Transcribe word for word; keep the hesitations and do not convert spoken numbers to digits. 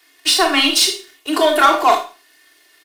justamente encontrar o copo.